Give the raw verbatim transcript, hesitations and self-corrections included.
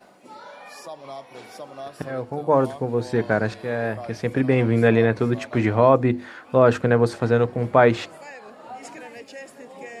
É, eu concordo com você, cara. Acho que é, que é sempre bem-vindo ali, né? Todo tipo de hobby. Lógico, né? Você fazendo com paixão.